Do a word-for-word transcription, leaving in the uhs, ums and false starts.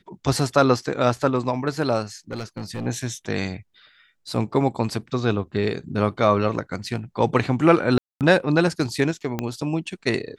Pues hasta los, te- hasta los nombres de las, de las canciones, este, son como conceptos de lo que, de lo que va a hablar la canción. Como por ejemplo, la- la- una, una de las canciones que me gusta mucho, que